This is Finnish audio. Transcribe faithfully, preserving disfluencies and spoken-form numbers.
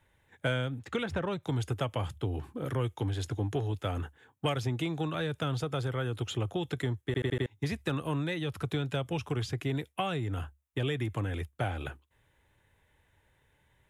Kyllä sitä roikkumista tapahtuu, roikkumisesta kun puhutaan, varsinkin kun ajetaan sataisen rajoituksella kuusikymmentä. Ja sitten on ne, jotka työntää puskurissa kiinni aina ja ledipaneelit päällä.